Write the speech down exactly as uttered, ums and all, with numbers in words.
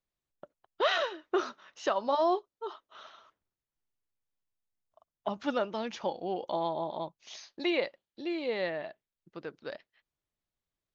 小猫哦，不能当宠物。哦哦哦，猎猎不对不对，